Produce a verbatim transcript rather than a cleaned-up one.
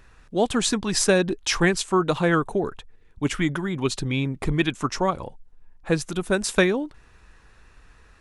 Walter simply said, transferred to higher court, which we agreed was to mean committed for trial. Has the defense failed?